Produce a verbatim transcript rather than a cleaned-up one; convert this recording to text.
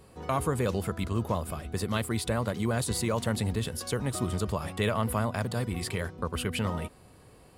Offer available for people who qualify. Visit my freestyle dot U S to see all terms and conditions. Certain exclusions apply. Data on file. Abbott Diabetes Care. For prescription only.